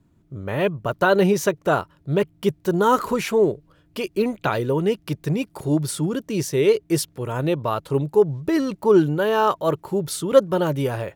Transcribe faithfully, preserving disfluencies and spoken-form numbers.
मैं बता नहीं सकता मैं कितना खुश हूँ कि इन टाइलों ने कितनी खूबसूरती से इस पुराने बाथरूम को बिलकुल नया और खूबसूरत बना दिया है।